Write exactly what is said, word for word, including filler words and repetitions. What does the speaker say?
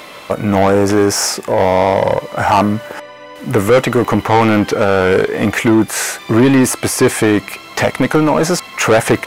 noises or hum. The vertical component uh, includes really specific technical noises, traffic